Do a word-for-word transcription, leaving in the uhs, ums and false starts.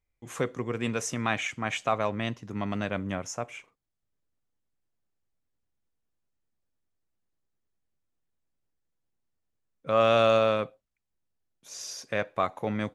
foi progredindo assim mais, mais estavelmente e de uma maneira melhor, sabes? Ah, é pá, como eu